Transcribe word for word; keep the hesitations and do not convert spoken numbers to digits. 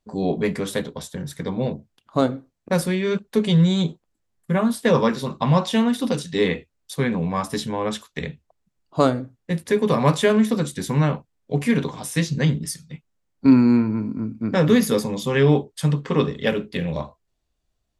を勉強したりとかしてるんですけども、はい。ただそういう時に、フランスでは割とそのアマチュアの人たちでそういうのを回してしまうらしくて、はい。でということはアマチュアの人たちってそんなお給料とか発生しないんですよね。うんうんうんうん。だからドイツはそのそれをちゃんとプロでやるっていうのが